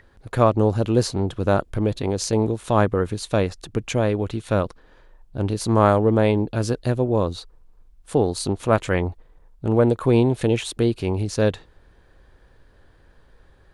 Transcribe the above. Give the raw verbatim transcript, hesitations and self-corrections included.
The cardinal had listened without permitting a single fibre of his face to betray what he felt, and his smile remained as it ever was, false and flattering, and when the queen finished speaking, he said,